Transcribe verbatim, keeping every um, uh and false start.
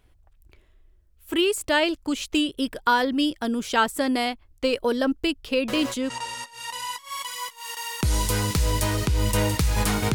freestyle कुश्ती इक आलमी अनुशासन ऐ ते ओलंपिक खेढें च